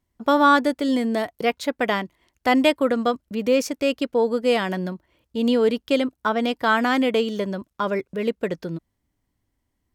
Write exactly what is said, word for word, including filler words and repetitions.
അപവാദത്തിൽ നിന്ന് രക്ഷപ്പെടാൻ തന്റെ കുടുംബം വിദേശത്തേക്ക് പോകുകയാണെന്നും ഇനി ഒരിക്കലും അവനെ കാണാനിടയില്ലെന്നും അവൾ വെളിപ്പെടുത്തുന്നു.